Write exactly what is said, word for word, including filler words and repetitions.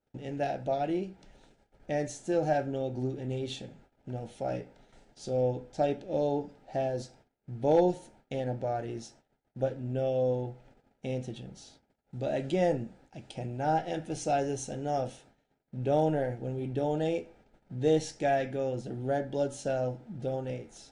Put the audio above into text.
in that body and still have no agglutination, no fight. So type O has both antibodies but no antigens. But again, I cannot emphasize this enough. Donor, when we donate, this guy goes, the red blood cell donates.